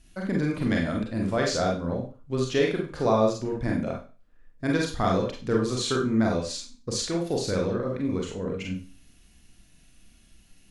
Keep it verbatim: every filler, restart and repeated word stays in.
Second in command and vice admiral was Jacob Claes Burpenda, and as pilot there was a certain Melis, a skillful sailor of English origin.